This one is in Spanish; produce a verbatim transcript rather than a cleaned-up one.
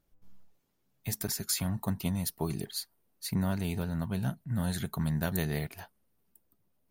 Esta sección contiene spoilers, si no ha leído la novela no es recomendable leerla.